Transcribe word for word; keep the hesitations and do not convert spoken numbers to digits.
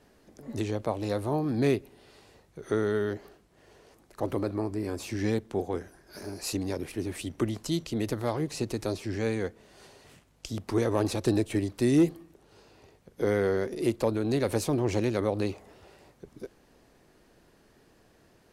déjà parlé avant, mais euh, quand on m'a demandé un sujet pour euh, un séminaire de philosophie politique, il m'est apparu que c'était un sujet euh, qui pouvait avoir une certaine actualité, euh, étant donné la façon dont j'allais l'aborder.